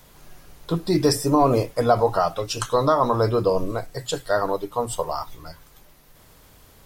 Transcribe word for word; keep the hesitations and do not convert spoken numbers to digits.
Tutti i testimoni e l'avvocato circondarono le due donne e cercarono di consolarle.